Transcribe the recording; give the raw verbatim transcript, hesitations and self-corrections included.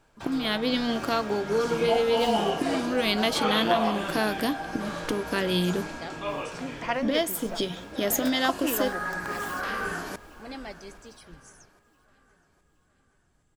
lukumi abiri mu mukaaga ogw'olubereberye mu lukumi mu lwenda kinaana mu mukaaga n'okutuuka leero. Besigye yasomera ku